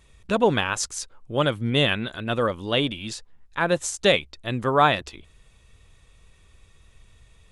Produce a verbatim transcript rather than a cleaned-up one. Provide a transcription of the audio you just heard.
Double masks, one of men, another of ladies, addeth state and variety.